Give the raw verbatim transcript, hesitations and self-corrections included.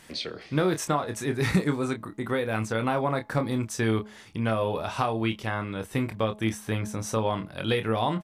answer. No, it's not. It's it. It was a, a great answer, and I want to come into you know how we can think about these things and so on later on.